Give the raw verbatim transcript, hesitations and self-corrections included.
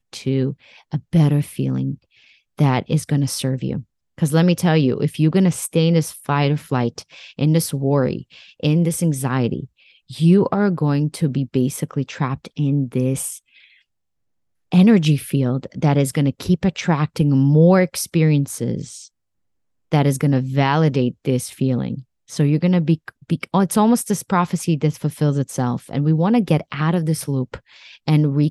to a better feeling that is going to serve you. Because let me tell you, if you're going to stay in this fight or flight, in this worry, in this anxiety, you are going to be basically trapped in this energy field that is going to keep attracting more experiences that is going to validate this feeling. So you're going to be, be, it's almost this prophecy that fulfills itself. And we want to get out of this loop and re